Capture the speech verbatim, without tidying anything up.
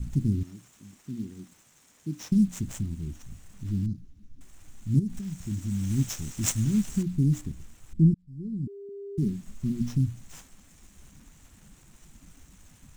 to the right at any rate, it shapes its salvation, is enough. Note that in human nature is more characteristic than its willingness to give when it changes.